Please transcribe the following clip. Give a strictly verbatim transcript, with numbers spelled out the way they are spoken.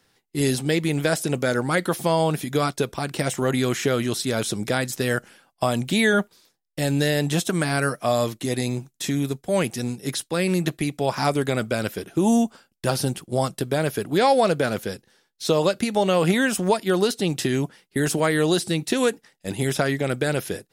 is maybe invest in a better microphone. If you go out to Podcast Rodeo Show, you'll see I have some guides there on gear. And then just a matter of getting to the point and explaining to people how they're going to benefit. Who doesn't want to benefit? We all want to benefit. So let people know, here's what you're listening to, here's why you're listening to it, and here's how you're going to benefit.